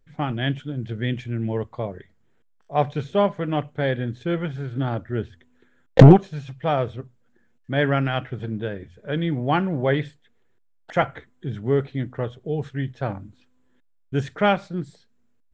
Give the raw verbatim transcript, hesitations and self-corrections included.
financial intervention in Murukari. After staff were not paid and services now at risk, water supplies may run out within days. Only one waste truck is working across all three towns. This crisis